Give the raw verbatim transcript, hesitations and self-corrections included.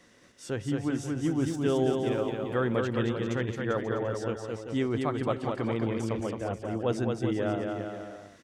So he so was he was, he was still, still, you know, you know very much very getting, getting trying to figure out where it was. So, so he was talking about Cockamania and stuff like that, but he wasn't the, uh,